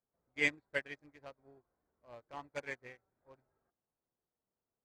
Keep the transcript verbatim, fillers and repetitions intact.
games federation के साथ वो अ, काम कर रहे थे और